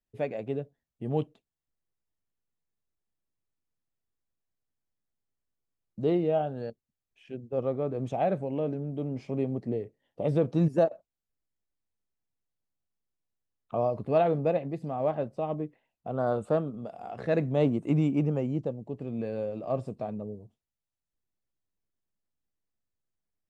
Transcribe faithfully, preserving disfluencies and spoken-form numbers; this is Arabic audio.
فجأة كده يموت. ليه يعني؟ مش الدرجات دي، مش عارف والله اليومين دول مش راضي يموت ليه، تحس بتلزق. اه كنت بلعب امبارح بيس مع واحد صاحبي، انا فاهم خارج ميت، ايدي ايدي ميته من كتر ال- القرص بتاع الناموس.